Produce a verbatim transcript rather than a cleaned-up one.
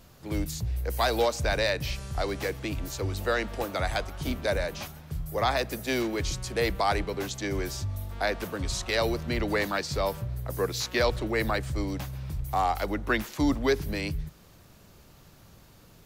glutes. If I lost that edge, I would get beaten. So it was very important that I had to keep that edge. What I had to do, which today bodybuilders do, is I had to bring a scale with me to weigh myself. I brought a scale to weigh my food. Uh, I would bring food with me.